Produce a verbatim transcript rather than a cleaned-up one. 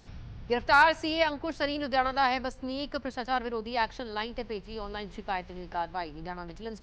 गिरफ्तार सीए अंकुश सनी लुधियाना का है बसनीक। भ्रष्टाचार विरोधी एक्शन लाइन से भेजी ऑनलाइन शिकायत की कार्रवाई। लुधियाना विजिलेंस